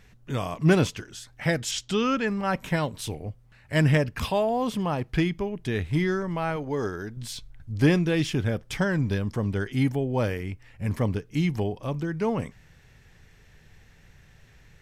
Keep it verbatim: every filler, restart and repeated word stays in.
uh, ministers had stood in my council and had caused my people to hear my words, then they should have turned them from their evil way and from the evil of their doing.